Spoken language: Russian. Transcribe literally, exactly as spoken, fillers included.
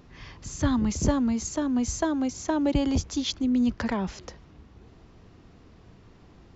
самый самый самый самый самый реалистичный minecraft